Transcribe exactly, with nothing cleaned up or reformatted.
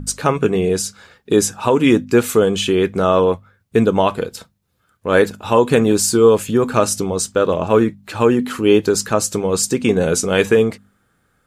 companies is how do you differentiate now in the market, right? How can you serve your customers better? How you, how you create this customer stickiness? And I think